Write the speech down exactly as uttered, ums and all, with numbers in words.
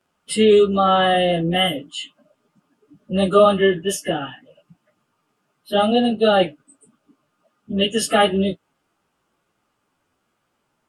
to my manage. And then go under this guy. So I'm gonna go like make this guy the new